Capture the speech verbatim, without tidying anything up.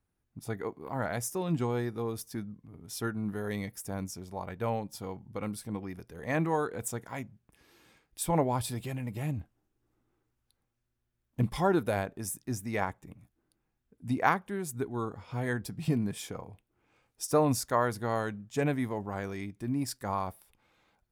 It's like, oh, all right, I still enjoy those to certain varying extents. There's a lot I don't, so but I'm just going to leave it there. Andor, it's like I just want to watch it again and again. And part of that is is the acting. The actors that were hired to be in this show, Stellan Skarsgård, Genevieve O'Reilly, Denise Gough,